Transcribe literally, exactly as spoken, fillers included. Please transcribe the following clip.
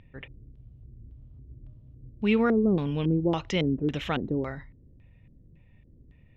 We were alone when we walked in through the front door.